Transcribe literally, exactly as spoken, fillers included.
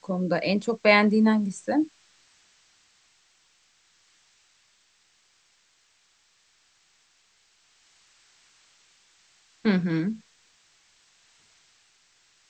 konuda en çok beğendiğin hangisi? Hı hı.